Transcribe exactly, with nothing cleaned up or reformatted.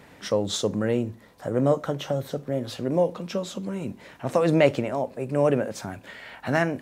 controlled submarine. It's like, remote controlled submarine. I said, remote controlled submarine. And I thought he was making it up. I ignored him at the time. And then